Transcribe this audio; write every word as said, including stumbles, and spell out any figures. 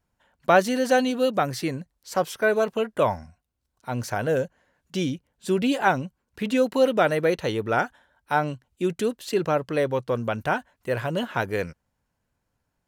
बाजि रोजा निबो बांसिन साबस्क्राइबारफोर दं। आं सानो दि जुदि आं भिडिअ'फोर बानायबाय थायोब्ला, आं इउट्युब सिलभार प्ले बाटन बान्था देरहानो हागोन।